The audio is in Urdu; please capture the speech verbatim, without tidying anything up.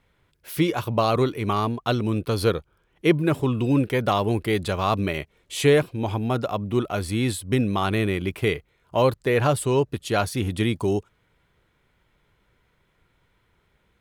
فی اخبار الامام المنتظر ابن خلدون کے دعووں کے جواب میں شیخ محمد عبد العزیز بن مانع نے لکھے اور تیرہ سو پچاسی ہجری کو